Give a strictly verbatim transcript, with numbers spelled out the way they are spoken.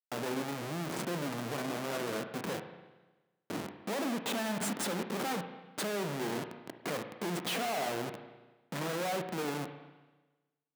What are the chances? So if I told you that this child more likely